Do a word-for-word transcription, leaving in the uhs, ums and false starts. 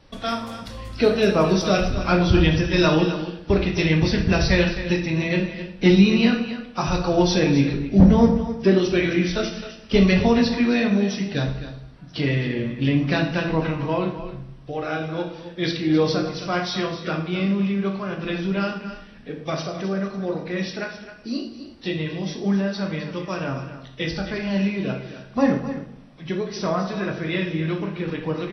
Creo que les va a gustar a los oyentes de la U porque tenemos el placer de tener en línea a Jacobo Selnick, uno de los periodistas que mejor escribe de música, que le encanta el rock and roll, por algo escribió Satisfaction, también un libro con Andrés Durán, bastante bueno como orquesta, y tenemos un lanzamiento para esta Feria del Libro. Bueno, yo creo que estaba antes de la Feria del Libro porque recuerdo que